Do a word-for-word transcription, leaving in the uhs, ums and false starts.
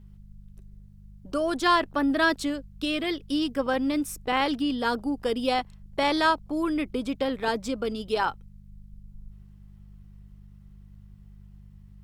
दो ज्हार पंदरां च, केरल ई गवर्नेंस पैह्‌ल गी लागू करियै पैह्‌ला पूर्ण डिजिटल राज्य बनी गेआ।